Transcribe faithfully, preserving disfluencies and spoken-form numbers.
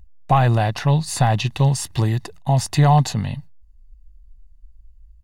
bilateral sagittal split osteotomy.